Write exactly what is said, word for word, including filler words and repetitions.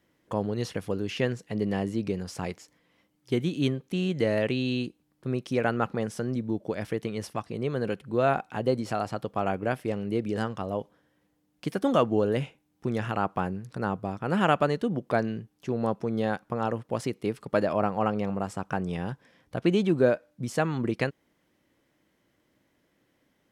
communist revolutions, and the Nazi genocides. Jadi inti dari pemikiran Mark Manson di buku Everything is Fuck ini menurut gue ada di salah satu paragraf yang dia bilang kalau kita tuh gak boleh punya harapan. Kenapa? Karena harapan itu bukan cuma punya pengaruh positif kepada orang-orang yang merasakannya, tapi dia juga bisa memberikan